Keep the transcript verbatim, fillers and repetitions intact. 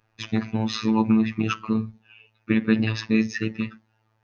Усмехнулся злобная усмешка, приподняв свои цепи.